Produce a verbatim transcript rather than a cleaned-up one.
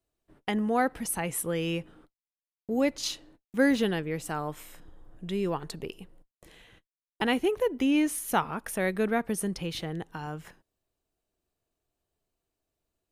And more precisely, which version of yourself do you want to be? And I think that these socks are a good representation of